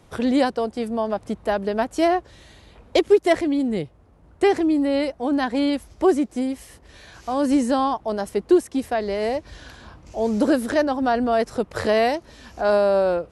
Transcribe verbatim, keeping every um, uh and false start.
relis attentivement ma petite table des matières. Et puis terminé. Terminé, on arrive positif en se disant on a fait tout ce qu'il fallait. On devrait normalement être prêt. Euh,